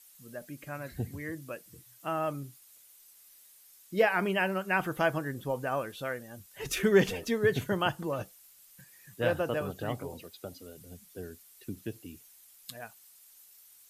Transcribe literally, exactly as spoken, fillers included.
Would that be kind of weird? But um, yeah, I mean, I don't know. Not for five hundred twelve dollars. Sorry, man. Too rich. Too rich for my blood. Yeah, I thought, I thought that was pretty cool. Ones were expensive. I think they're two fifty. Yeah.